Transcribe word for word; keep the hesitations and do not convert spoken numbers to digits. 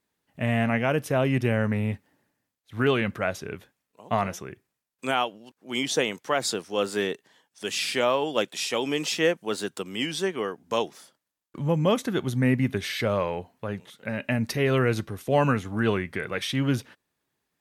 And I got to tell you, Jeremy, it's really impressive, okay. honestly. Now, when you say impressive, was it the show, like the showmanship? Was it the music or both? Well, most of it was maybe the show. Like, and, and Taylor as a performer is really good. Like, she was